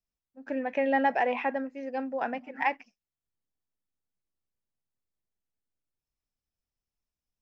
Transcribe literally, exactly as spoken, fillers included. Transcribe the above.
ممكن المكان اللي انا ابقى رايحاه ده مفيش جنبه اماكن اكل.